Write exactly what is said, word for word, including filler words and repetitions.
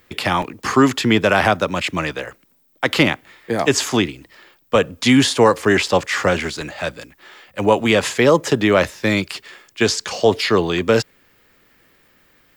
account, prove to me that I have that much money there. I can't. Yeah. It's fleeting. But do store up for yourself treasures in heaven. And what we have failed to do, I think, just culturally, but